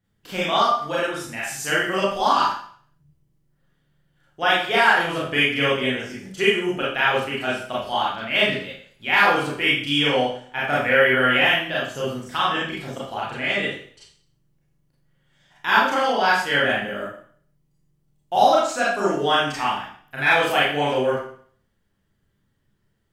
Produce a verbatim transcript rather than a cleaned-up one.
came up when it was necessary for the plot. Like, yeah, it was a big deal at the end of season two, but that was because the plot demanded it. Yeah, it was a big deal at the very, very end of Sozin's Comet because the plot demanded it. Avatar: The Last Airbender, all except for one time, and that was like one of the worst.